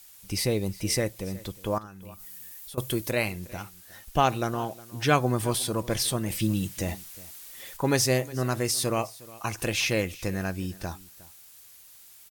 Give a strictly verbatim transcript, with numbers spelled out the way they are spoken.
ventisei, ventisette, ventotto anni, sotto i trenta, parlano già come fossero persone finite, come se non avessero altre scelte nella vita.